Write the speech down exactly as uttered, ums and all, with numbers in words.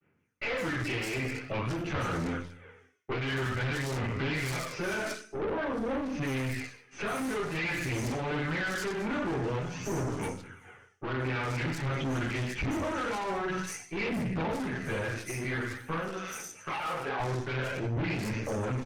every day of the tournament. Whether you're betting on a big upset or a one-seed, time to go dancing on America's number one sportsbook. Right now, new customers get two hundred dollars in bonus bets if your first five dollar bet wins on